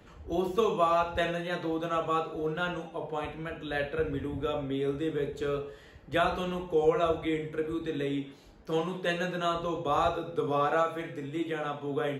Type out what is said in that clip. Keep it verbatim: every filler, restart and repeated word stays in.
उस तो बाद तीन या दो दिन बाद उन्होंने अपॉइंटमेंट लैटर मिलूगा मेल दे विच जां तुहानूं कॉल आऊगी इंटरव्यू के लिए। तुहानूं तीन दिनों तो बाद दोबारा फिर दिल्ली जाना पऊगा